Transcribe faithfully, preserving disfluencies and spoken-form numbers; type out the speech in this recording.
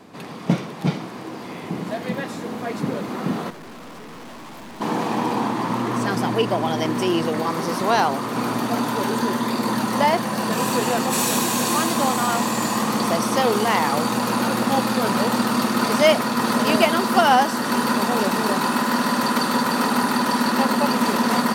Send me a message on Facebook. Sounds like we got one of them diesel ones as well. Left. They're so loud. Is it? Are you getting on first?